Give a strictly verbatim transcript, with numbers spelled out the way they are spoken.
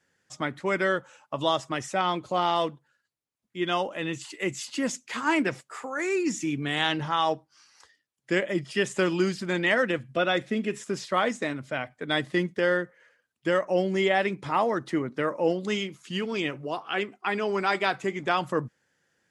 my Twitter. I've lost my SoundCloud, you know, and it's, it's just kind of crazy, man, how they're it's just, they're losing the narrative, but I think it's the Streisand effect. And I think they're, they're only adding power to it. They're only fueling it. Well, I, I know when I got taken down for